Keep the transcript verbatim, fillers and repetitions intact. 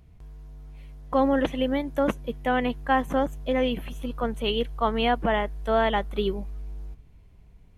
Como los alimentos estaban escasos, era difícil conseguir comida para toda la tribu.